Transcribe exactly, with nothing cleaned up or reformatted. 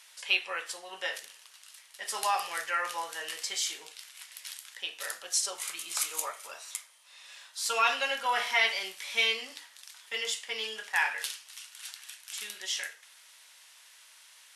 paper. It's a little bit, it's a lot more durable than the tissue paper, but still pretty easy to work with. So I'm going to go ahead and pin, finish pinning the pattern to the shirt.